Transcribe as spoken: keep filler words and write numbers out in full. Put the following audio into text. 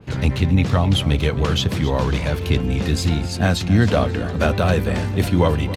And kidney problems may get worse if you already have kidney disease. Ask your doctor about Diovan if you already do.